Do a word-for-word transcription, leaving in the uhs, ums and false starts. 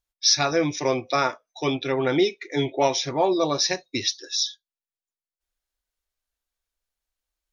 S'ha d'enfrontar contra un amic en qualsevol de les set pistes.